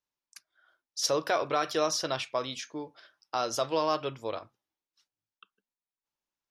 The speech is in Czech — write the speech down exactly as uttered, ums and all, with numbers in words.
Selka obrátila se na špalíčku a zavolala do dvora.